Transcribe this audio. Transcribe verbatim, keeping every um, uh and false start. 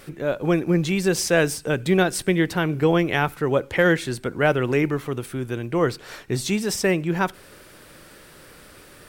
uh, when, when Jesus says, uh, do not spend your time going after what perishes, but rather labor for the food that endures, is Jesus saying you have